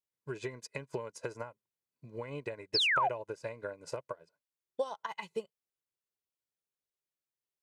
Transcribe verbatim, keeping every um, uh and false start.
regime's influence has not waned any despite all this anger and this uprising. Well, I, I think